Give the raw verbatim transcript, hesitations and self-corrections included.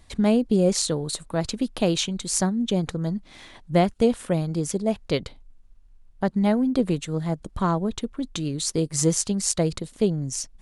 It may be a source of gratification to some gentlemen that their friend is elected, but no individual had the power to produce the existing state of things.